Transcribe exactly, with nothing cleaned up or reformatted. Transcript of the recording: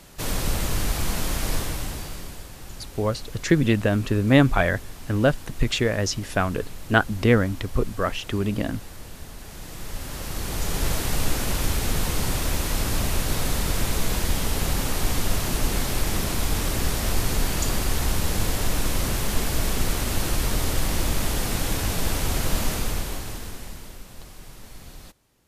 Sporst attributed them to the vampire and left the picture as he found it, not daring to put brush to it again.